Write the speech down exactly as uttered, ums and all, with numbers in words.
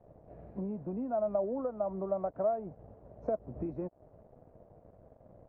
ny doni nanana olana amin'olana anankiray tsy ady-bode zay